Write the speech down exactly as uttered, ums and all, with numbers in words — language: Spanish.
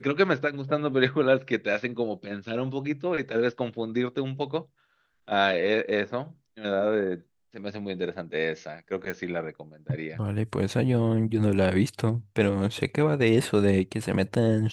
creo que me están gustando películas que te hacen como pensar un poquito y tal vez confundirte un poco. Ah, e- eso, ¿verdad? Eh, se me hace muy interesante esa. Creo que sí la recomendaría. Vale, pues esa yo, yo no la he visto, pero sé que va de eso, de que se meten